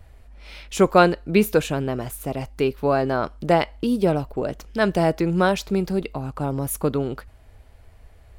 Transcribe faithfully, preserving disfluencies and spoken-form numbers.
Sokan biztosan nem ezt szerették volna, de így alakult, nem tehetünk mást, mint hogy alkalmazkodunk.